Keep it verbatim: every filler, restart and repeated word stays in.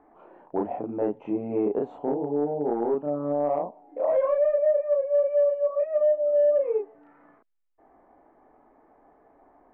والحمى تجي سخونة.